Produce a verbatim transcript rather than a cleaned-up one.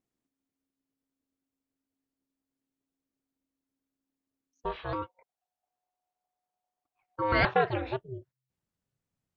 صح. عندك. هو أصلا كانوا بيحطوا